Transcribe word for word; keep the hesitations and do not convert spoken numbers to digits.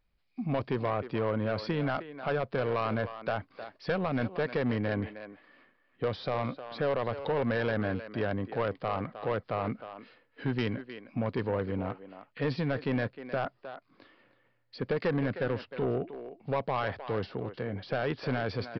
motivaatioon, ja siinä ajatellaan, että sellainen tekeminen, jossa on seuraavat kolme elementtiä, niin koetaan, koetaan hyvin motivoivina. Ensinnäkin, että se tekeminen perustuu vapaaehtoisuuteen. Sä itsenäisesti